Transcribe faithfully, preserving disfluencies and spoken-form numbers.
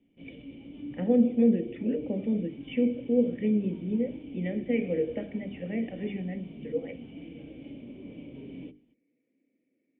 Arrondissement de Toul, canton de Thiaucourt-Regnéville, il intègre le parc naturel régional de Lorette.